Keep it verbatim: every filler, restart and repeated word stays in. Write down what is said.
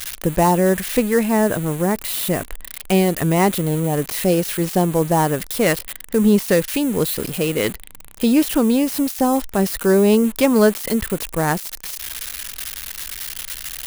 the battered figurehead of a wrecked ship, and imagining that its face resembled that of Kit, whom he so fiendishly hated, he used to amuse himself by screwing gimlets into its breasts